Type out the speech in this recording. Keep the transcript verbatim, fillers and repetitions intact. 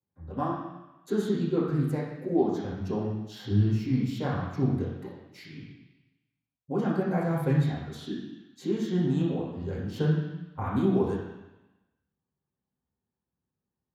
懂了吗？这是一个可以在过程中持续下注的赌局。我想跟大家分享的是，其实你我的人生啊，你我的